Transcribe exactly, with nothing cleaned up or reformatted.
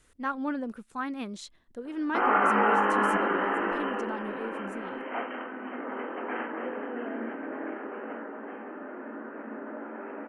Not one of them could fly an inch, though even Michael was immersed in two syllables, and Peter did not know A from Z.